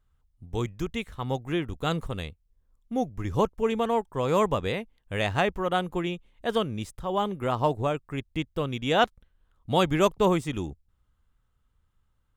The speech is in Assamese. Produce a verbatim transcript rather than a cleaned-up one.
বৈদ্যুতিক সামগ্ৰীৰ দোকানখনে মোক বৃহৎ পৰিমাণৰ ক্ৰয়ৰ বাবে ৰেহাই প্ৰদান কৰি এজন নিষ্ঠাৱান গ্ৰাহক হোৱাৰ কৃতিত্ব নিদিয়াত মই বিৰক্ত হৈছিলোঁ।